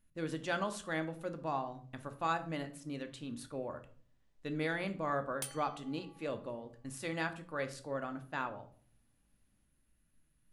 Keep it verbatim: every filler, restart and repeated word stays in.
There was a general scramble for the ball, and for five minutes neither team scored. Then Marion Barber dropped a neat field goal, and soon after Grace scored on a foul.